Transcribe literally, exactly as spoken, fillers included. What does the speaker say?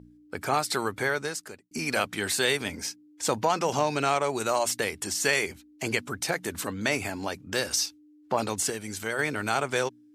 The cost to repair this could eat up your savings. So bundle home and auto with Allstate to save and get protected from mayhem like this. Bundled savings variant are not available.